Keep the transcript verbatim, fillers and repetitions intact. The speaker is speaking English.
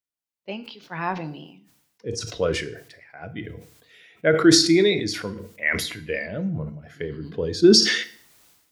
Thank you for having me. It's a pleasure to have you. Now, Christina is from Amsterdam, one of my favorite places.